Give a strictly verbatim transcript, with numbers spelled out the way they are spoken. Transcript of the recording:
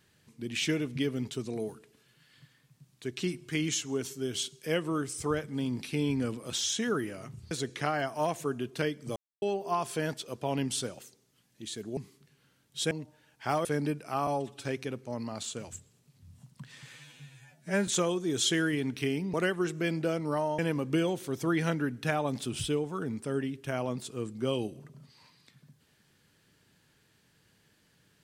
that he should have given to the Lord, to keep peace with this ever-threatening king of Assyria. Hezekiah offered to take the whole offense upon himself. He said, well, saying, how offended, I'll take it upon myself. And so the Assyrian king, whatever's been done wrong, sent him a bill for three hundred talents of silver and thirty talents of gold.